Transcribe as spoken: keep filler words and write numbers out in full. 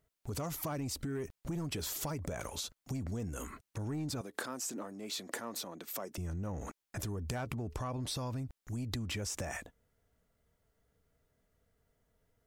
With our fighting spirit, we don't just fight battles, we win them. Marines are the constant our nation counts on to fight the unknown. And through adaptable problem solving, we do just that.